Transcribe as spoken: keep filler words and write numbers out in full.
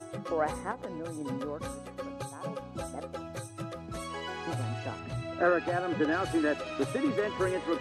For a half a million New Yorkers who went shopping. Eric Adams announcing that the city's entering into a